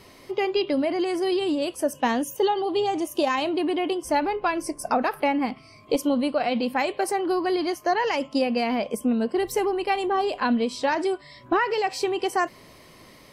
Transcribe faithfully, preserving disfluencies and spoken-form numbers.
बाईस में रिलीज हुई है। ये एक सस्पेंस थ्रिलर मूवी है जिसकी I am D B rating seven point six out of ten है। इस मूवी को पचासी परसेंट गूगल रीडर्स द्वारा लाइक किया गया है। इसमें मुख्य रूप से भूमिका निभाई अमरीश राजू भाग्यलक्ष्मी के साथ।